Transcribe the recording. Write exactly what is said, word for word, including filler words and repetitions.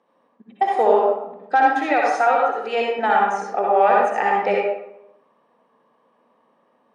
Therefore, country of South Vietnam's awards and